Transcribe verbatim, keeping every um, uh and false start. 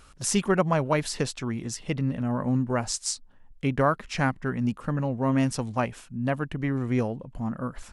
The secret of my wife's history is hidden in our own breasts, a dark chapter in the criminal romance of life, never to be revealed upon earth.